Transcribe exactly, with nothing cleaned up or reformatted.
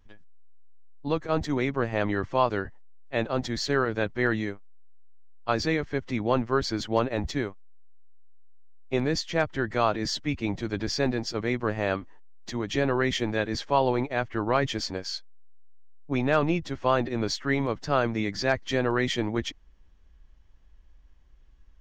Look unto Abraham your father, and unto Sarah that bare you. Isaiah fifty-one verses one and two. In this chapter God is speaking to the descendants of Abraham, to a generation that is following after righteousness. We now need to find in the stream of time the exact generation which